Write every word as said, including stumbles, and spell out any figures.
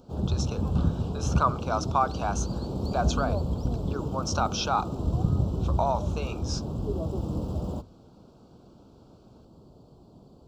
Just kidding. This is Common Chaos Podcast. That's right. Your one-stop shop for all things